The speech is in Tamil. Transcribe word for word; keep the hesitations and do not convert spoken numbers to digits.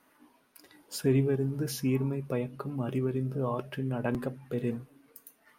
செறிவறிந்து சீர்மை பயக்கும் அறிவறிந்து ஆற்றின் அடங்கப் பெறின்